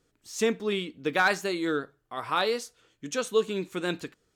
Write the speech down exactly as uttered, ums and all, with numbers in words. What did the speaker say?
simply the guys that you're are highest, you're just looking for them to